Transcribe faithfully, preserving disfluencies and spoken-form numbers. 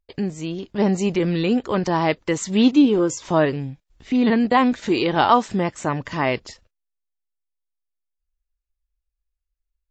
Sie, wenn Sie dem Link unterhalb des Videos folgen. Vielen Dank für Ihre Aufmerksamkeit.